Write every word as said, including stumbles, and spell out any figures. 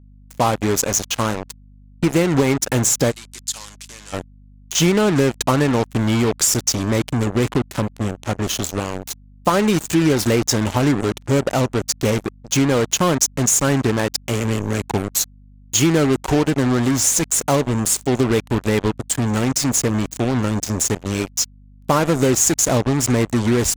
five years as a child. He then went and studied guitar and piano. Gino lived on and off in New York City, making the record company and publishers rounds. Finally, three years later in Hollywood, Herb Alpert gave Gino a chance and signed him at A and M Records. Gino recorded and released six albums for the record label between nineteen seventy-four and nineteen seventy-eight. Five of those six albums made the U S